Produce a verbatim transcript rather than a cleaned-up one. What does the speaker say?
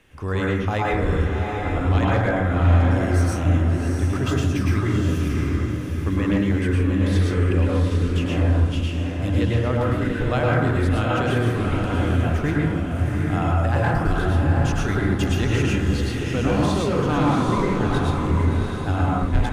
Great hyper, my background is the Christian truth. For many years, minister adults with the challenge. And yet our collaborative is not just for treatment, uh, that treatment addictions, but also